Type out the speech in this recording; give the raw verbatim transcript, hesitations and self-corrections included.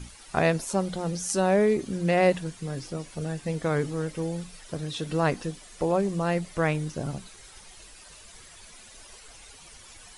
I am sometimes so mad with myself when I think over it all that I should like to blow my brains out.